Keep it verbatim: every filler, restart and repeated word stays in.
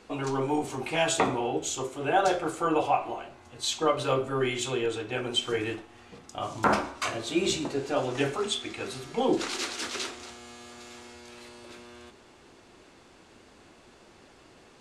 under remove from casting molds. So for that I prefer the Hotline. It scrubs out very easily as I demonstrated. Um, and it's easy to tell the difference because it's blue.